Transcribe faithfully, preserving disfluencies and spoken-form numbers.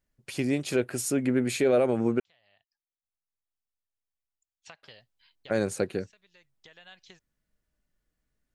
Pirinç rakısı gibi bir şey var ama bu bir... Sake. Sake. Ya Aynen, sake. olmasa bile gelen herkes